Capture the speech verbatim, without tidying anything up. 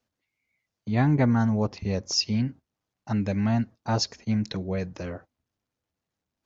Young man what he had seen, and the man asked him to wait there.